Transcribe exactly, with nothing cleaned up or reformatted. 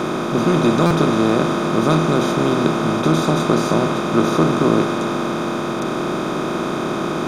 Rue des Dentellières, vingt-neuf mille deux cent soixante Le Folgoret